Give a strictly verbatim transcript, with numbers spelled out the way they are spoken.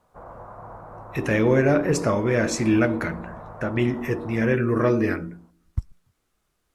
Eta egoera ez da hobea Sri Lankan, tamil etniaren lurraldean.